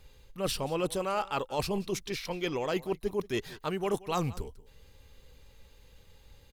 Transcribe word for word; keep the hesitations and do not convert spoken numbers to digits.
আপনার সমালোচনা আর অসন্তুষ্টির সঙ্গে লড়াই করতে করতে আমি বড় ক্লান্ত।